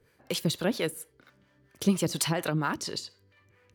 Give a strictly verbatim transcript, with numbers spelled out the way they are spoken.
Ich verspreche es. Klingt ja total dramatisch.